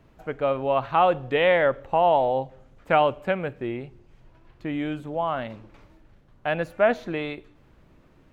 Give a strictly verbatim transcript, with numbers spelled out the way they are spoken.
Of, well, how dare Paul tell Timothy to use wine? And especially